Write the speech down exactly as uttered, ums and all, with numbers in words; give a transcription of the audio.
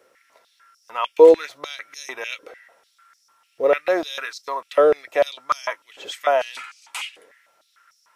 and I'll pull this back gate up. When I do that, it's going to turn the cattle back, which is fine.